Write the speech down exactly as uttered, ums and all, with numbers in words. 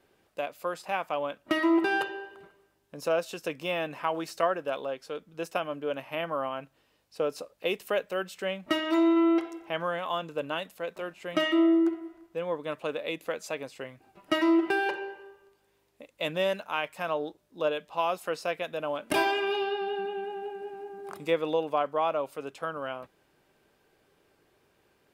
that first half I went, and so that's just again how we started that leg. So this time I'm doing a hammer on. So it's eighth fret, third string, hammering onto the ninth fret, third string. Then we're going to play the eighth fret, second string. And then I kind of let it pause for a second. Then I went and gave it a little vibrato for the turnaround.